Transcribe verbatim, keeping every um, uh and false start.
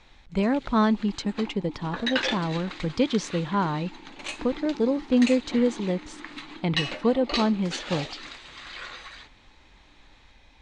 Thereupon he took her to the top of a tower prodigiously high, put her little finger to his lips, and her foot upon his foot.